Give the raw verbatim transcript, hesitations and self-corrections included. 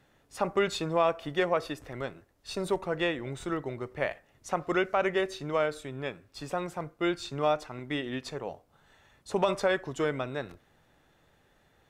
산불 진화 기계화 시스템은 신속하게 용수를 공급해 산불을 빠르게 진화할 수 있는 지상 산불 진화 장비 일체로 소방차의 구조에 맞는